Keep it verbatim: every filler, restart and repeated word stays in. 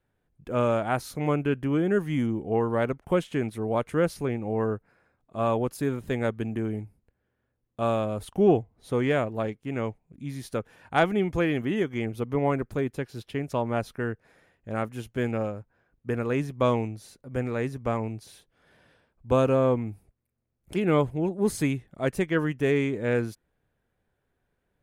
uh, ask someone to do an interview or write up questions or watch wrestling or uh, what's the other thing I've been doing? Uh, school. So yeah, like, you know, easy stuff. I haven't even played any video games. I've been wanting to play Texas Chainsaw Massacre, and I've just been uh been a lazy bones. I've been a lazy bones. But um, you know, we'll we'll see. I take every day as